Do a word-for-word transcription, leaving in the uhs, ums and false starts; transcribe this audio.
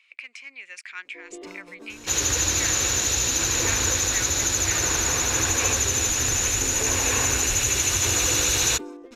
Continue this contrast to every detail.